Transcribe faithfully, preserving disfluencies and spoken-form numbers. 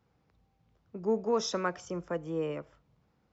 гугуша максим фадеев